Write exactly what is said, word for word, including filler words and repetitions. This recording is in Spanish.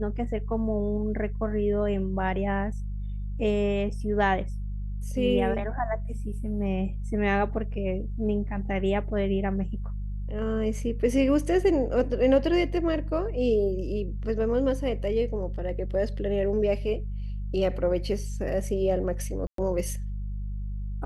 sino que hacer como un recorrido en varias eh, ciudades. Sí. Y a ver, ojalá que sí se me, se me haga porque me encantaría poder ir a México. Ay, sí, pues si gustas en otro, en otro día te marco y, y pues vemos más a detalle como para que puedas planear un viaje y aproveches así al máximo, ¿cómo ves?